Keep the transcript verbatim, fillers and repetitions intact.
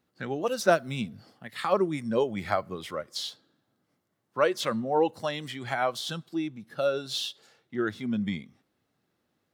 Okay, well, what does that mean? Like, how do we know we have those rights? Rights are moral claims you have simply because you're a human being.